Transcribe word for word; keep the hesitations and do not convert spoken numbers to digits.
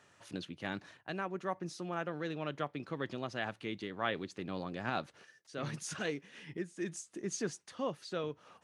often as we can. And now we're dropping someone I don't really want to drop in coverage unless I have K J Wright, which they no longer have. So it's like it's it's it's just tough. So